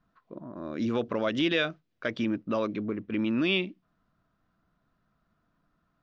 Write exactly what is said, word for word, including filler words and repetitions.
его проводили, какие методологии были применены.